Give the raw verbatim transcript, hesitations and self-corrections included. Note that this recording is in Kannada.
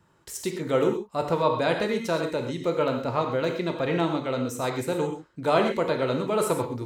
ಸ್ಟಿಕ್ಗಳು ಅಥವಾ ಬ್ಯಾಟರಿ ಚಾಲಿತ ದೀಪಗಳಂತಹ ಬೆಳಕಿನ ಪರಿಣಾಮಗಳನ್ನು ಸಾಗಿಸಲು ಗಾಳಿಪಟಗಳನ್ನು ಬಳಸಬಹುದು.